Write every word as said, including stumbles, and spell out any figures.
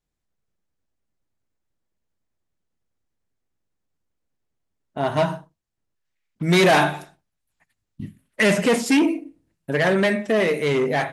Ajá. Mira, es que sí, realmente eh,